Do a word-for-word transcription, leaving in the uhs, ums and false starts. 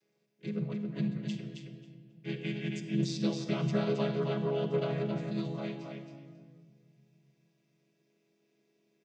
Even when the wind finishes, it, it, it still stands right if I remember all that I ever feel like.